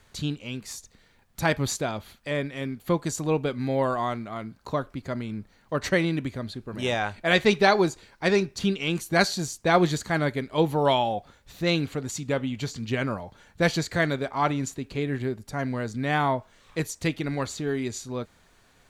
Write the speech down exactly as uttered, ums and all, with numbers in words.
teen angst type of stuff, and and focus a little bit more on on Clark becoming or training to become Superman. Yeah. And I think that was I think teen angst that's just that was just kind of like an overall thing for the C W just in general. That's just kind of the audience they catered to at the time, whereas now it's taking a more serious look.